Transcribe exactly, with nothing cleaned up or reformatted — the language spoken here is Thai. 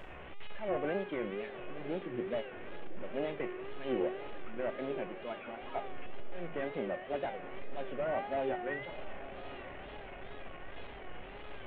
ถ้าเราไปเล่นเกมนี้มันรู้สึกผิดแบบแบบไม่ยังติดไม่อยู่อ่ะแบบเป็นนิสัยติดตัวใช่ไหมแบบเล่นเกมถึงแบบเราอยากเราคิดว่าแบบเราอยากเล่น